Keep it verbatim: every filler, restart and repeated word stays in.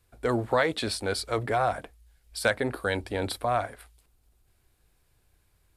the righteousness of God. Second Corinthians five.